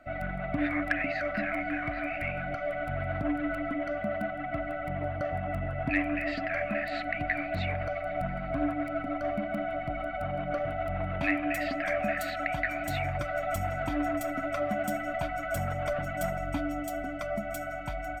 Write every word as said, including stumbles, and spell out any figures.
So place some town bells on me. Nameless, timeless becomes you. Nameless, timeless becomes you.